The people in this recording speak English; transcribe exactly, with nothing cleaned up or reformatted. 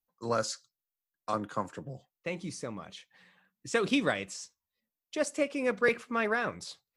less uncomfortable. Thank you so much. So he writes, just taking a break from my rounds.